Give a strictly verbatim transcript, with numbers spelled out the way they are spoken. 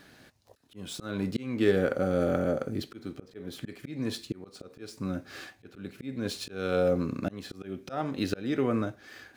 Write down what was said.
институциональные деньги э, испытывают потребность в ликвидности, и вот, соответственно, эту ликвидность э, они создают там, изолированно,